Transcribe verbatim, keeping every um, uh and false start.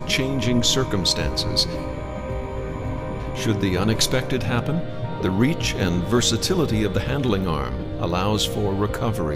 changing circumstances. Should the unexpected happen, the reach and versatility of the handling arm allows for recovery.